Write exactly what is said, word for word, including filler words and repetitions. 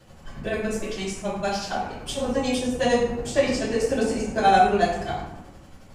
Bronią bezpieczeństwa w Warszawie. Przechodzenie przez te przejścia to jest rosyjska ruletka.